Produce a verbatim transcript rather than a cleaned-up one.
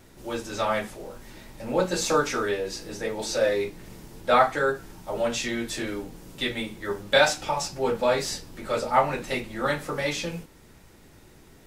was designed for. And what the searcher is, is they will say, doctor, I want you to give me your best possible advice because I want to take your information